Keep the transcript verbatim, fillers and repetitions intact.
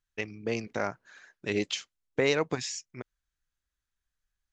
en venta, de hecho. Pero pues